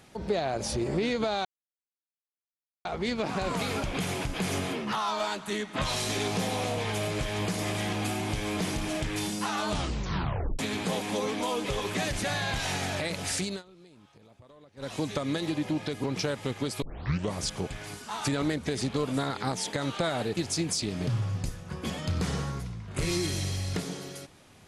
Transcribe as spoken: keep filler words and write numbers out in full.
Copiarsi, viva, viva, viva. Avanti prossimo, avanti col mondo che c'è. È finalmente la parola che racconta meglio di tutto il concerto è questo di Vasco. Finalmente si torna a scantare, irsi insieme.